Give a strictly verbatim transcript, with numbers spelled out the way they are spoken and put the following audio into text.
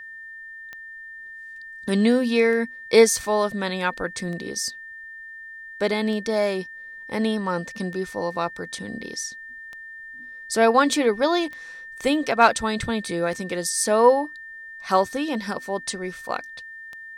A new year is full of many opportunities, but any day, any month can be full of opportunities. So I want you to really think about twenty twenty-two. I think it is so healthy and helpful to reflect.